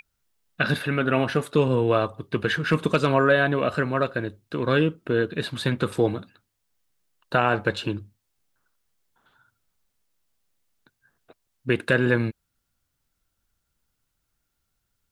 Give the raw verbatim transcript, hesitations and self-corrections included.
اخر فيلم دراما شفته هو كنت بشوف شفته كذا مره يعني، واخر مره كانت قريب. آه، اسمه سنت اوف وومن بتاع الباتشينو. بيتكلم